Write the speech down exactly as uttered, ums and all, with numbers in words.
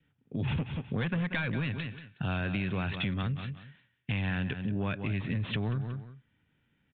where the heck I went uh, these last few months and what is in store